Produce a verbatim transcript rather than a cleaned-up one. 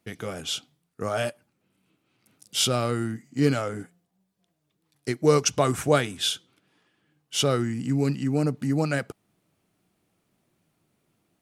guys, right? So, you know, it works both ways. So you want you want to you want that